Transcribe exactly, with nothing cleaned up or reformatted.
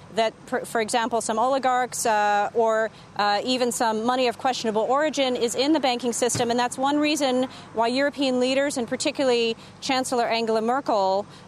that, for example, some oligarchs uh, or uh, even some money of questionable origin is in the banking system. And that's one reason why European leaders, and particularly Chancellor Angela Merkel,